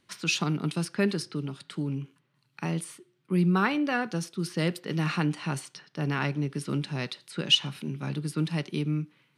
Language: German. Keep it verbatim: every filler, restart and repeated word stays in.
machst du schon und was könntest du noch tun? Als Reminder, dass du es selbst in der Hand hast, deine eigene Gesundheit zu erschaffen, weil du Gesundheit eben